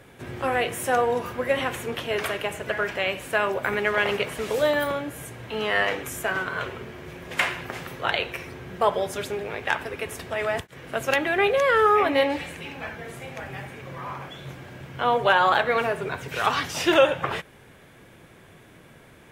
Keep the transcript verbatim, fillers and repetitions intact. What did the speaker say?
Alright, so we're going to have some kids, I guess, at the birthday. So I'm going to run and get some balloons and some, like, bubbles or something like that for the kids to play with. That's what I'm doing right now. And then... Oh, well, everyone has a messy garage.